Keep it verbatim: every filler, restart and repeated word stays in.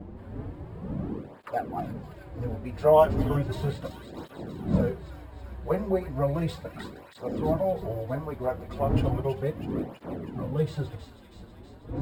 that way. There will be drive through the system. So when we release the, the throttle, or when we grab the clutch a little bit, it releases the system.